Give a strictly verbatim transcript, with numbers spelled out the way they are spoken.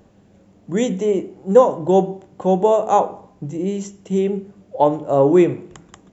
we did not go cobble out this team on a whim